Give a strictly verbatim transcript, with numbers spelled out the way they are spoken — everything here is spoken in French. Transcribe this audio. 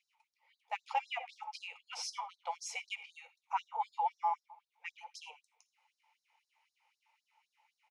La première partie ressemble dans ses débuts à l'environnement maritime.